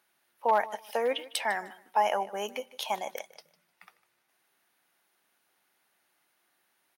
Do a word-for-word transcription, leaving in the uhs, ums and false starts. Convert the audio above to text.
for a third term by a Whig candidate.